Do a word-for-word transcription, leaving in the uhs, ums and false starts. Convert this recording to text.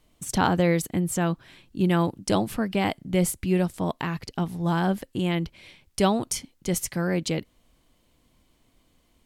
to others. And so, you know, don't forget this beautiful act of love and don't discourage it.